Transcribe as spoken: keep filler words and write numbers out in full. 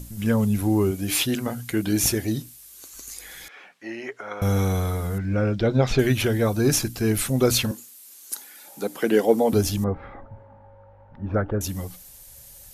bien au niveau euh, des films que des séries. Et euh, la dernière série que j'ai regardée, c'était Fondation, d'après les romans d'Asimov, Isaac Asimov.